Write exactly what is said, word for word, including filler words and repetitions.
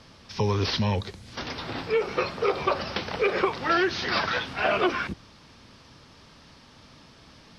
full of the smoke. Where is she? I don't know.